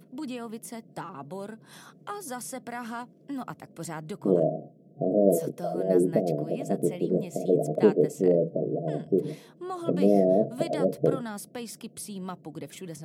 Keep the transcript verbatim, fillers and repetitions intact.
Budějovice, Tábor a zase Praha, no a tak pořád dokola. Co toho naznačkuji za celý měsíc, ptáte se? Hm, mohl bych vydat pro nás pejsky psí mapu, kde všude jsem